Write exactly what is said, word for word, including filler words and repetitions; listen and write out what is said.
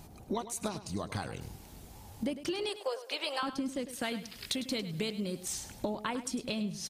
What's that you are carrying? The clinic was giving out insecticide-treated bed nets, or I T Ns,